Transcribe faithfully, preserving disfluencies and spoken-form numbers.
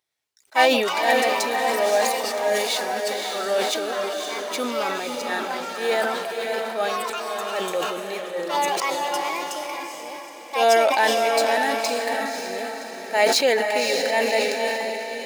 Ka Uganda Tea Growers Cooperative orocho chuma majan odhiero gikony e lobo Nile Limited. Toro and Mitiana Tea Company kaachiel gi Uganda Tea